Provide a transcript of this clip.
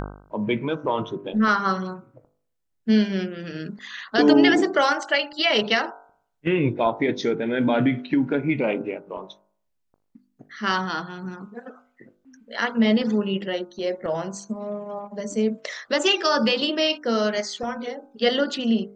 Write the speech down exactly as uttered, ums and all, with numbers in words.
और बिग में प्रॉन्स होते हैं। हाँ हाँ हाँ। हम्म हम्म हम्म हम्म। अ, तो तुमने वैसे प्रॉन्स ट्राई किया है क्या? हम्म काफी अच्छे होते हैं, मैंने बारबेक्यू का ही ट्राई किया प्रॉन्स। हाँ हाँ हाँ हाँ। यार मैंने वो नहीं ट्राई किया है प्रॉन्स वैसे। वैसे एक अ, दिल्ली में एक रेस्टोरेंट है, येलो चिली।